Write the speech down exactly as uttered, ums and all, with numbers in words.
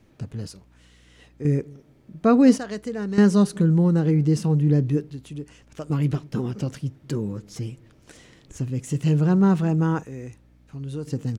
T'appelais ça. Euh, ben oui, s'arrêter la maison lorsque le monde aurait eu descendu la butte. Tu, tante Marie Barton, tante Rita, tu sais. Ça fait que c'était vraiment, vraiment... Euh, pour nous autres, c'était une